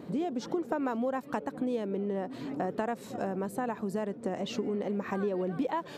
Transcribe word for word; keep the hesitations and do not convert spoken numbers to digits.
دي باش تكون فما مرافقة تقنية من طرف مصالح وزارة الشؤون المحلية والبيئة.